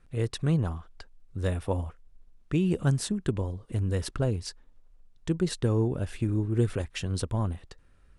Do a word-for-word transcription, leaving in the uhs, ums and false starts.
It may not, therefore, be unsuitable in this place to bestow a few reflections upon it.